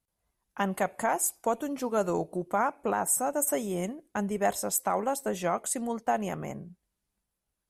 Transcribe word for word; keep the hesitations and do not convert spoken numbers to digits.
En cap cas pot un jugador ocupar plaça de seient en diverses taules de joc simultàniament.